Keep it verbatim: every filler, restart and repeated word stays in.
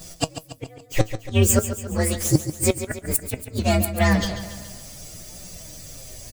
Years old was a kid, Event Brownie.